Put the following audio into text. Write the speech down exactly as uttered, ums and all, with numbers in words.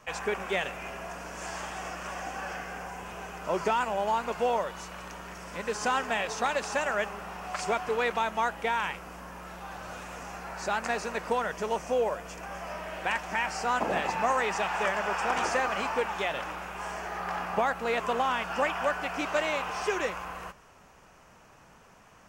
Couldn't get it. O'Donnell along the boards. Into Sonmez, trying to center it. Swept away by Mark Guy. Sonmez in the corner to LaForge. Back past Sonmez. Murray is up there, number twenty-seven. He couldn't get it. Barkley at the line. Great work to keep it in. Shooting.